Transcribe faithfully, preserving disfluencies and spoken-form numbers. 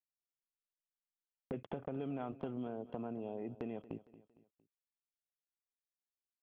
انت كلمني عن ترم تمانية، ايه الدنيا فيه؟